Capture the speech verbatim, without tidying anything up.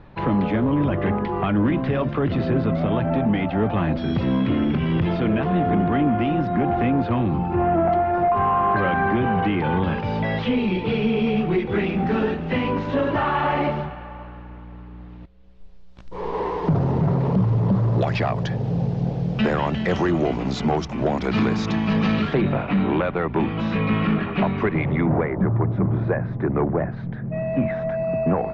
From General Electric on retail purchases of selected major appliances. So now you can bring these good things home for a good deal less. G E, we bring good things to life. Watch out. They're on every woman's most wanted list. Feva leather boots. A pretty new way to put some zest in the West, East, North.